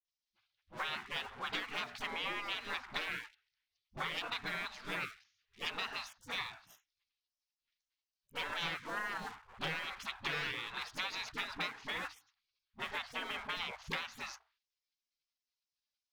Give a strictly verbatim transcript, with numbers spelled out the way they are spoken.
Well, then we don't have communion with God. We're in the God's wrath, under his death. Then we are all going to die unless Jesus comes back first. If a human being faces